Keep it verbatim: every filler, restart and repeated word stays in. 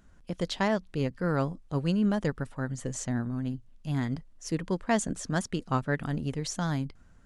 If the child be a girl, a weaning mother performs this ceremony, and suitable presents must be offered on either side.